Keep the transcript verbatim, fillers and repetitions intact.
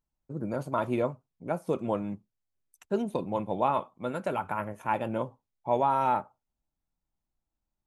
พูดถึงนั่งสมาธิแล้วแล้วสวดมนต์ซึ่งสวดมนต์ผมว่ามันน่าจะหลักการคล้ายๆกันเนอะเพราะว่า